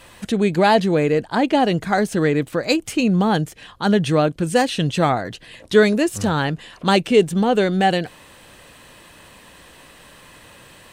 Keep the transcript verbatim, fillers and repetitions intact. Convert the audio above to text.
After we graduated, I got incarcerated for eighteen months on a drug possession charge. During this time, my kid's mother met an